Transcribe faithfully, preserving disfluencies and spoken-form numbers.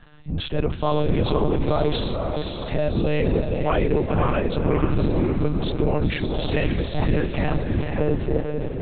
Instead of following his own advice, Ted lay with wide open eyes, awaiting the movements the orange should send at their camp.